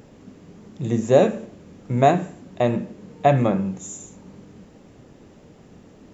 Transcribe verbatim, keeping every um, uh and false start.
Lizeth Math and Emmons